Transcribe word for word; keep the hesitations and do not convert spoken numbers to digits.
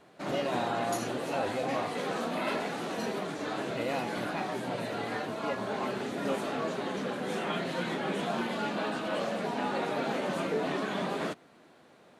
Đây là mình ở riêng mà. Thế là cái khác tiền.